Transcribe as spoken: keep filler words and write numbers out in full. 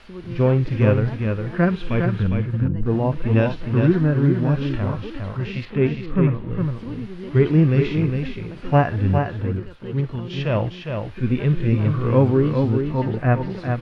joined together, together, perhaps might have been the lofty nest, the rudimentary watchtower, where she stayed permanently, greatly emaciated, flattened in its wrinkled shell, through the emptying of her ovaries, ovaries, total absence